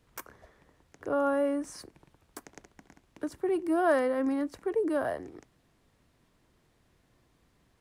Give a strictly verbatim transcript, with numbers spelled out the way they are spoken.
Guys, it's pretty good. I mean, it's pretty good.